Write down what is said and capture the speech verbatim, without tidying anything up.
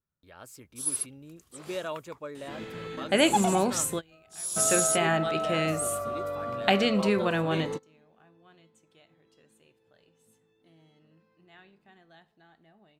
I think mostly I was so sad because I didn't do what I wanted to do. I wanted to get her to a safe place. And now you're kind of left not knowing